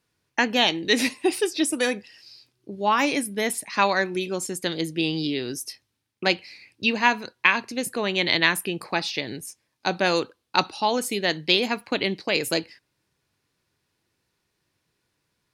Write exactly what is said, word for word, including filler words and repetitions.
again, this, this is just something like, why is this how our legal system is being used? Like, you have activists going in and asking questions about a policy that they have put in place. Like,